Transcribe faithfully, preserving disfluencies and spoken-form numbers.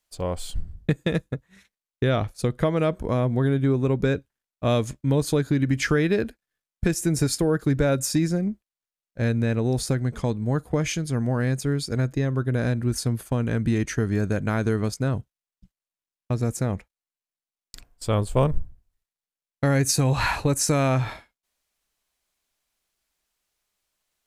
Sauce. Yeah, so coming up, um, we're going to do a little bit of most likely to be traded, Pistons historically bad season, and then a little segment called more questions or more answers. And at the end, we're going to end with some fun N B A trivia that neither of us know. How's that sound? Sounds fun. All right, so let's... uh